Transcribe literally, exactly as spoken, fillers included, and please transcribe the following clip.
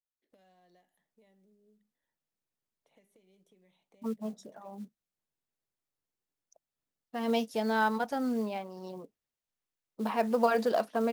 فلا يعني تحسي ان انتي محتاجة فهماكي اكتر. اه. فهماكي انا عامة يعني بحب برضو الافلام